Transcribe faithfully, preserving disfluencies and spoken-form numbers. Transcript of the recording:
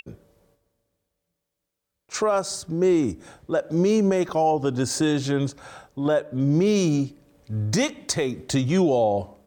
Trust me. Let me make all the decisions. Let me dictate to you all